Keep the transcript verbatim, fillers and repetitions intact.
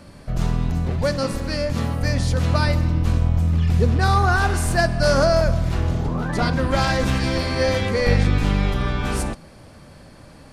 When those big fish are biting, you know how to set the hook. Time to rise to the occasion.